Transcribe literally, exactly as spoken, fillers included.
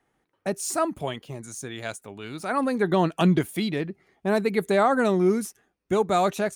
At some point, Kansas City has to lose. I don't think they're going undefeated, and I think if they are gonna lose, Bill Belichick's